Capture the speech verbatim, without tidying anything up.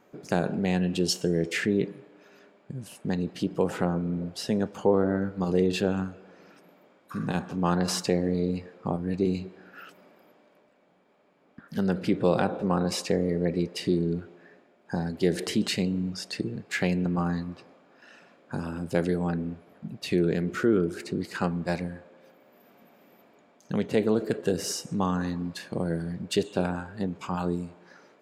that manages the retreat. We have many people from Singapore, Malaysia, at the monastery already. And the people at the monastery are ready to uh, give teachings, to train the mind uh, of everyone to improve, to become better. And we take a look at this mind, or citta in Pali,